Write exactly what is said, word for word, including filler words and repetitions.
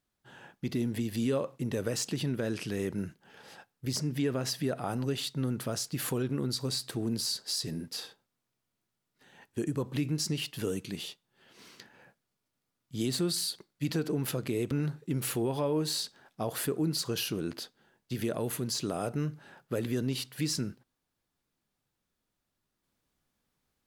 mit dem, wie wir in der westlichen Welt leben, wissen wir, was wir anrichten und was die Folgen unseres Tuns sind. Wir überblicken es nicht wirklich. Jesus bittet um Vergeben im Voraus, auch für unsere Schuld, die wir auf uns laden, weil wir nicht wissen,